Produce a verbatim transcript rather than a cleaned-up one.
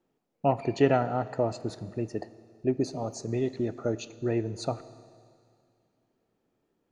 After Jedi Outcast was completed, LucasArts immediately approached Raven Software